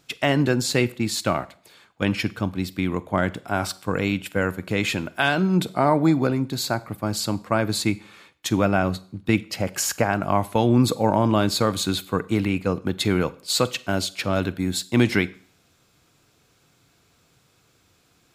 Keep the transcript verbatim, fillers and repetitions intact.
end and safety start? When should companies be required to ask for age verification? And are we willing to sacrifice some privacy to allow big tech scan our phones or online services for illegal material, such as child abuse imagery?